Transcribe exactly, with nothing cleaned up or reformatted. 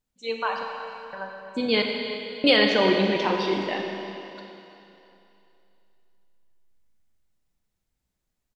已经马上了，今年今年的时候我一定会尝试一下。